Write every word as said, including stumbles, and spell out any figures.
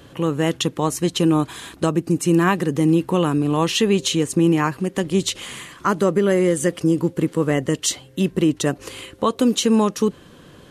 Veče posvećeno dobitnici nagrade Nikola Milošević, Jasmini Ahmetagić, a dobila je za knjigu Pripovedač i priča. Potom ćemo čuti